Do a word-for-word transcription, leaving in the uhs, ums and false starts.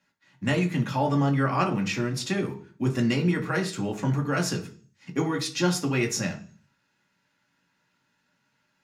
Now you can call them on your auto insurance too, with the Name Your Price tool from Progressive. It works just the way it sounds.